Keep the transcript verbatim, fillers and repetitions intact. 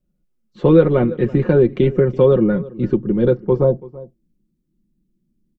Sutherland es hija de Kiefer Sutherland y su primera esposa, J.